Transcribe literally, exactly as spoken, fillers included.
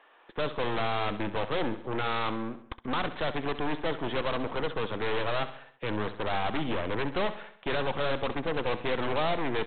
Estás con la Bipofen, una marcha cicloturista exclusiva para mujeres con salida y llegada en nuestra villa. El evento quiere acoger a deportistas de cualquier lugar y de